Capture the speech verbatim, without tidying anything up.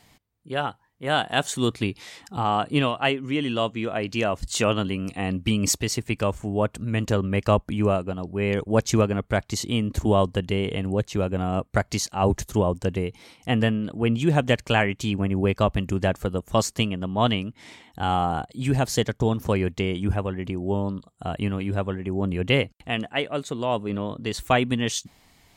Yeah. Yeah, absolutely. Uh, you know, I really love your idea of journaling and being specific of what mental makeup you are going to wear, what you are going to practice in throughout the day, and what you are going to practice out throughout the day. And then when you have that clarity, when you wake up and do that for the first thing in the morning, uh, you have set a tone for your day. You have already won, uh, you know, you have already won your day. And I also love, you know, this five minutes